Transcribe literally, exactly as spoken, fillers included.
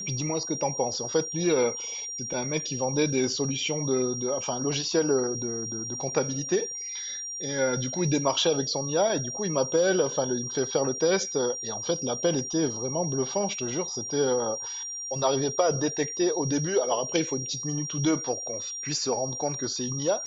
puis dis-moi ce que t'en penses. En fait, lui, euh, c'était un mec qui vendait des solutions de, de enfin, un logiciel de, de, de comptabilité. Et euh, du coup, il démarchait avec son I A et du coup, il m'appelle, enfin, le- il me fait faire le test. euh, Et en fait, l'appel était vraiment bluffant, je te jure. C'était, euh, on n'arrivait pas à détecter au début. Alors après, il faut une petite minute ou deux pour qu'on s- puisse se rendre compte que c'est une I A.